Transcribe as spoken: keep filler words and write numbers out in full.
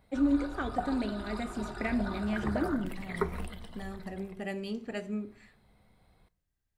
Faz muita falta também o exercício pra mim, né? Me ajuda muito. É. Não, pra mim, pra mim, pra mim...